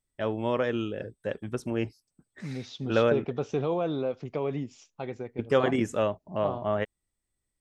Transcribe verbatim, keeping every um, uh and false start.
او ما وراء ال... بيبقى اسمه ايه؟ مش اللي مش هو ال- فاكر، بس اللي هو ال- في الكواليس حاجة زي كده، صح؟ الكواليس. اه اه اه اه.